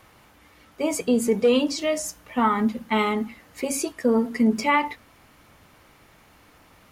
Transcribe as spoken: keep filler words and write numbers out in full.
This is a dangerous plant and physical contact